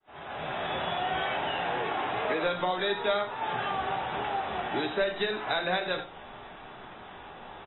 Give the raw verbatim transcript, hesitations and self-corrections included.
إذا باوليتا يسجل الهدف